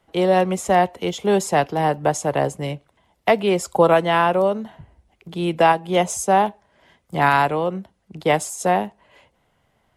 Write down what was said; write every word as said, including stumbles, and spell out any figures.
élelmiszert és lőszert lehet beszerezni. Egész kora nyáron, gídágjessze, nyáron, gjessze,